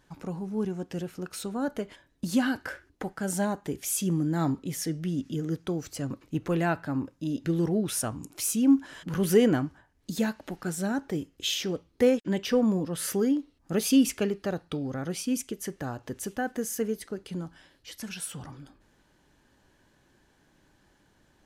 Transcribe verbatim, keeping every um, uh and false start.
проговорювати, рефлексувати, як показати всім нам, і собі, і литовцям, і полякам, і білорусам, всім грузинам, як показати, що те, на чому росли російська література, російські цитати, цитати з совєтського кіно, що це вже соромно.